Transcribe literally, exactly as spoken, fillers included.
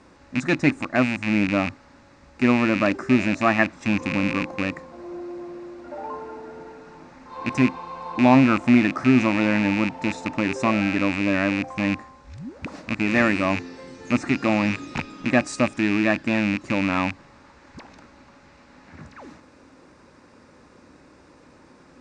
It's gonna take forever for me to get over there by cruising, so I have to change the wind real quick. It'd take longer for me to cruise over there than it would just to play the song and get over there, I would think. Okay, there we go. Let's get going. We got stuff to do. We got Ganon to kill now.